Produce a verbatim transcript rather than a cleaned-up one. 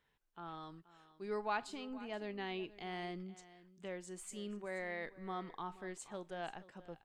Um, we were watching the other night, and there's a scene where Mom offers Hilda a cup of